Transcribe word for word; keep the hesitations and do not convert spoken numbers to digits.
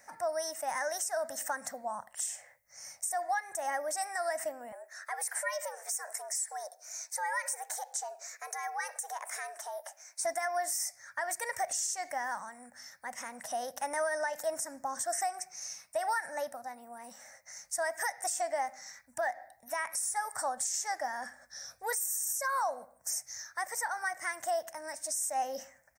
I can't believe it, at least it'll be fun to watch. So one day I was in the living room. I was craving for something sweet, so I went to the kitchen and I went to get a pancake. So there was, I was going to put sugar on my pancake, and they were like in some bottle things. They weren't labelled anyway. So I put the sugar, but that so-called sugar was salt. I put it on my pancake, and let's just say